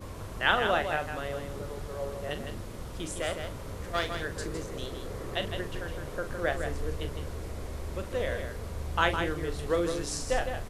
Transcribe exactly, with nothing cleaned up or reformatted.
Now I have my own little girl again, he said, drawing her to his knee and returning her caresses with infinite. But there, I hear Miss Rose's step.